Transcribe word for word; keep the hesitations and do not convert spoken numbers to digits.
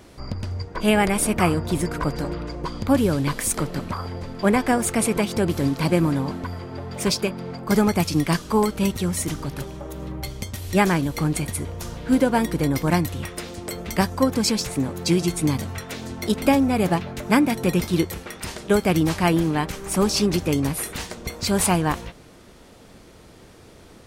平和な世界を築くこと、ポリオをなくすこと、お腹を空かせた人々に食べ物を、そして子どもたちに学校を提供すること、病の根絶、フードバンクでのボランティア、学校図書室の充実など、一体になれば何だってできる。ロータリーの会員はそう信じています。詳細は